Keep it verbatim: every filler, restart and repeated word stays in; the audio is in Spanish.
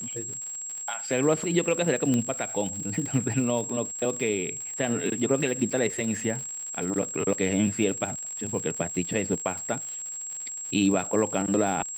hacerlo así yo creo que sería como un patacón. Entonces no, no creo que, o sea, yo creo que le quita la esencia a lo, lo que es en sí el pasticho, porque el pasticho es eso, pasta, y vas colocando la,